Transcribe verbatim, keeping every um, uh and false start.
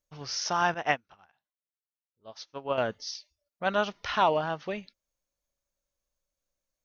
Will sigh the Empire. Lost for words. Run out of power, have we?